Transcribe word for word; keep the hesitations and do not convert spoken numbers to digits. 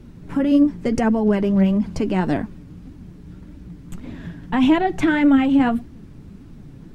putting the double wedding ring together. Ahead of time I have